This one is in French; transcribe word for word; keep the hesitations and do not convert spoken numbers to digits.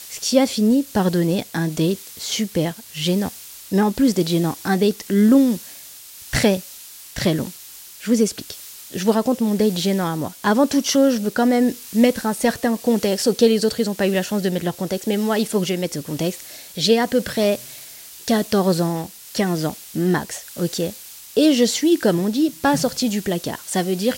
Ce qui a fini par donner un date super gênant. Mais en plus d'être gênant, un date long, très très long. Je vous explique. Je vous raconte mon date gênant à moi. Avant toute chose, je veux quand même mettre un certain contexte auquel les autres ils n'ont pas eu la chance de mettre leur contexte. Mais moi, il faut que je mette ce contexte. J'ai à peu près quatorze ans, quinze ans max, ok ? Et je suis, comme on dit, pas sortie du placard. Ça veut dire